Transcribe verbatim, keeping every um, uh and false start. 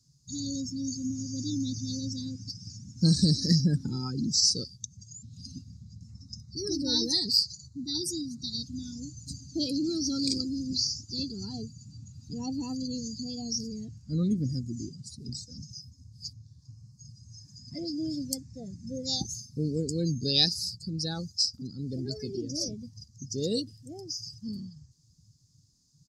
Tyler's losing already. My Tyler's out. Ah, you suck. Hero's doing the best. Bowser's dead now. But Hero's the only one who stayed alive. And I haven't even played as him yet. I don't even have the D L C, so. I just need to get the Breath. When, when, when Breath comes out, I'm, I'm gonna it get the D L C. Did. It did? Yes.